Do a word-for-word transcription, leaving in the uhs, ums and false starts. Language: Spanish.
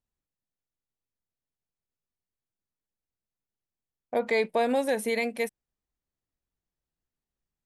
Ok, podemos decir en qué...